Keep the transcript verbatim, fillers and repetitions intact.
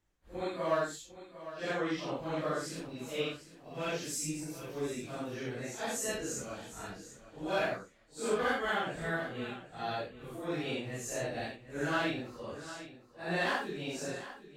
point guards, generational point guards typically take a bunch of seasons before they become legitimate things. I've said this a bunch of times, but whatever. So Brett Brown apparently, uh, before the game, had said that they're not even close. And then after the game said,